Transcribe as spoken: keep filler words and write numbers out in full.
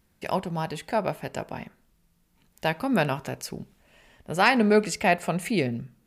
automatisch Körperfett dabei. Da kommen wir noch dazu. Das ist eine Möglichkeit von vielen.